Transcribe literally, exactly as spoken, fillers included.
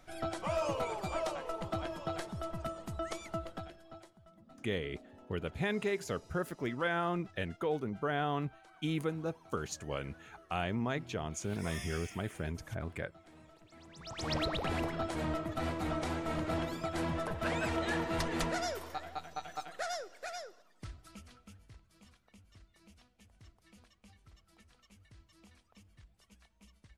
Gay, where the pancakes are perfectly round and golden brown, even the first one. I'm Mike Johnson, and I'm here with my friend Kyle Gett.